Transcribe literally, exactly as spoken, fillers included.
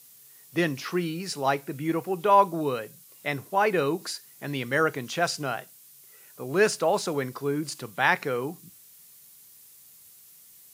Then trees like the beautiful dogwood and white oaks and the American chestnut. The list also includes tobacco,